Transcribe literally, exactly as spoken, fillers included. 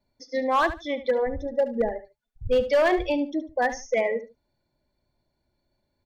do not return to the blood. They turn into pus cells